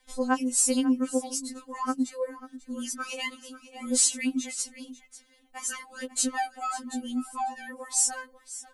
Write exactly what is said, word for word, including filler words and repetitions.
Flying sitting rolls to the wrongdoer, who is my enemy and a stranger to me, as I would to my wrongdoing father or son.